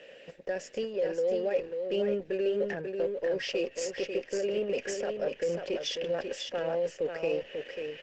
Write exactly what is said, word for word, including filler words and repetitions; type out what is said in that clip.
Dusty yellow, white, pink, blue, and purple shades typically makes up a vintage larkspur bouquet.